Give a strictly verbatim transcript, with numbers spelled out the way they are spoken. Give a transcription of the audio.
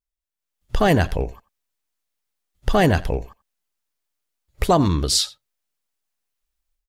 pineapple, pineapple. Plums,